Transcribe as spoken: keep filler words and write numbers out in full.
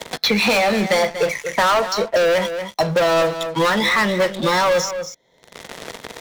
to him that it fell to earth about one hundred miles